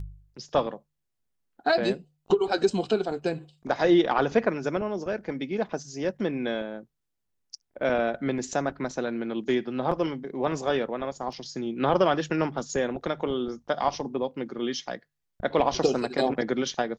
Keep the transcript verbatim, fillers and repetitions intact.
مستغرب. عادي، فاهم؟ كل واحد جسم مختلف عن التاني. ده حقيقي على فكره، من زمان وانا صغير كان بيجي لي حساسيات من آه، من السمك مثلا، من البيض. النهارده من ب... وانا صغير وانا مثلا 10 سنين، النهارده ما عنديش منهم حساسيه. انا ممكن اكل 10 بيضات ما يجرليش حاجه، اكل 10 انت قلت لي سمكات ما اه يجرليش حاجه.